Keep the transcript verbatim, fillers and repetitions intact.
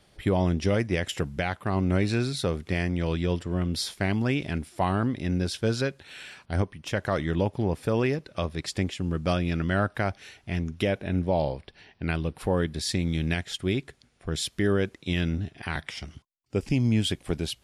Hope you all enjoyed the extra background noises of Daniel Yildirim's family and farm in this visit. I hope you check out your local affiliate of Extinction Rebellion America and get involved. And I look forward to seeing you next week for Spirit in Action. The theme music for this